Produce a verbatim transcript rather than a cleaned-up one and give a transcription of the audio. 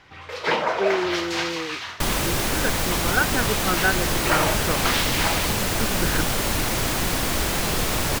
Et à ce moment-là, c'est indépendant de tout ça.